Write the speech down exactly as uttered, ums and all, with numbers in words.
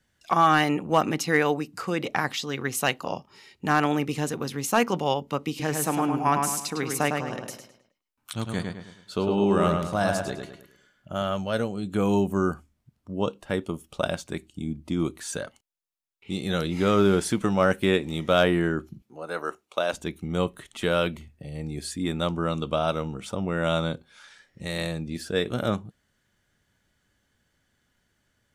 on what material we could actually recycle, not only because it was recyclable, but because, because someone, someone wants, wants to recycle, recycle it. Okay. okay. So we're on plastic. Um, why don't we go over what type of plastic you do accept? You, you know, you go to a supermarket and you buy your whatever plastic milk jug and you see a number on the bottom or somewhere on it and you say, well,